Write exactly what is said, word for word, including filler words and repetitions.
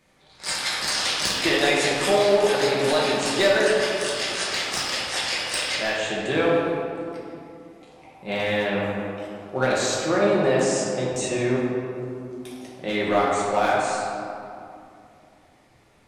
Get it nice and cold, everything blended together. That should do. And we're going to strain this into a rocks glass.